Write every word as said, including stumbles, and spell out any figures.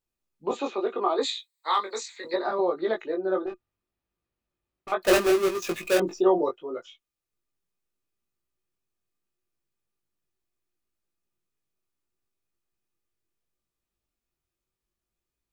بص يا صديقي، معلش هعمل بس فنجان قهوه واجي لك، لان انا بدات معاك الكلام ده، لان لسه في كلام كتير وما قلتهولكش.